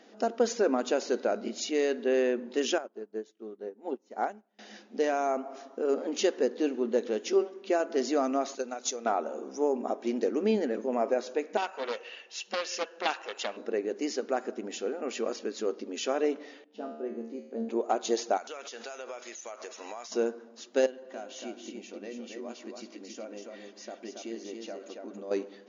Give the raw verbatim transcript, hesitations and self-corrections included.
dar păstrăm această tradiție de, deja de destul de mulți ani de a uh, începe Târgul de Crăciun chiar de ziua noastră națională. Vom aprinde luminile, vom avea spectacole, sper să placă ce am pregătit, să placă timișorenilor și oaspeților Timișoarei ce am pregătit pentru acest an. Ziua centrală va fi foarte frumoasă, sper ca și timișorenii și oaspeții Timișoarei să aprecieze ce am făcut noi